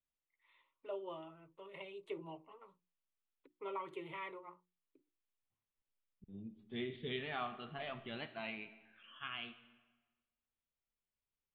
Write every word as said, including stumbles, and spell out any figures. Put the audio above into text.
Lower tôi hay trừ một lắm không? Lâu lâu trừ hai được không? Ừ, suy suy đấy không, tôi thấy ông chơi lết đây hai